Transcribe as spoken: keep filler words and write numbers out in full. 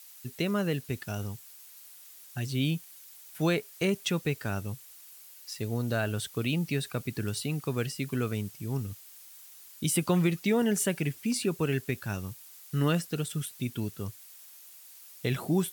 el tema del pecado. Allí fue hecho pecado. Segunda a los Corintios capítulo cinco versículo veintiuno. Y se convirtió en el sacrificio por el pecado, nuestro sustituto. El justo